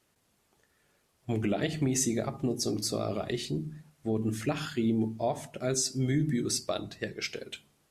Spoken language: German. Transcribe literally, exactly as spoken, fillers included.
Um gleichmäßige Abnutzung zu erreichen, wurden Flachriemen oft als Möbiusband hergestellt.